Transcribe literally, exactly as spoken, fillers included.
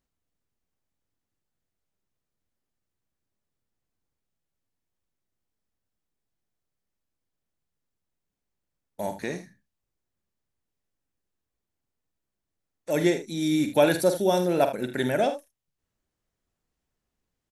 Ok. Oye, ¿y cuál estás jugando? ¿La- el primero?